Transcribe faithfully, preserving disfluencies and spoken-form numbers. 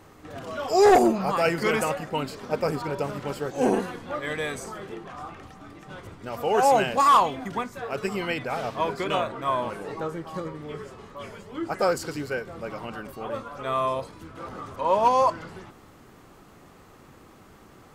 Oh I thought he was goodness. gonna donkey punch. I thought he was gonna donkey punch right there. There it is. Now forward oh, smash. Oh wow! He went. I think he may die off. Oh of this. good. No. no, it doesn't kill anymore. I thought it's because he was at like one hundred forty. No. Oh.